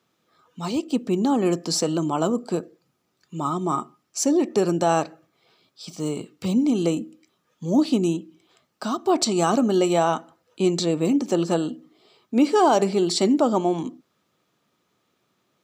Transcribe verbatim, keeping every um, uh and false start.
மயக்கி பின்னால் எடுத்து செல்லும் அளவுக்கு மாமா சிலிட்டிருந்தார். இது பெண் இல்லை, மோகினி, காப்பாற்ற யாரும் இல்லையா என்று வேண்டுதல்கள். மிக அருகில் செண்பகமும்